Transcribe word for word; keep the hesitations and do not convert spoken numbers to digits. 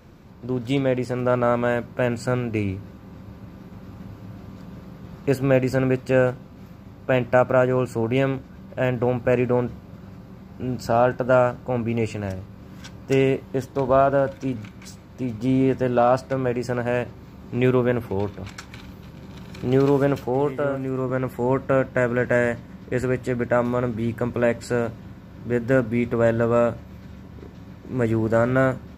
दूजी मैਡੀਸਨ ਦਾ ਨਾਮ ਹੈ ਪੈਨਸਨ ਡੀ। इस मैਡੀਸਨ ਵਿੱਚ ਪੈਂਟਾਪਰਾਜ਼ੋਲ sodium and ਡੋਮਪੈਰੀਡੋਨ salt the combination ਹੈ। ਤੇ ਇਸ ਤੋਂ ਬਾਅਦ ਤੀ ਤੀਜੀ ਅਤੇ ਲਾਸਟ ਮੈਡੀਸਨ ਹੈ ਨਿਊਰੋਵਿਨ ਫੋਰਟ। ਨਿਊਰੋਵਿਨ ਫੋਰਟ ਨਿਊਰੋਵਿਨ ਫੋਰਟ ਟੈਬਲੇਟ ਹੈ। ਇਸ ਵਿੱਚ vitamin B complex with B twelve ਮੌਜੂਦ ਹਨ।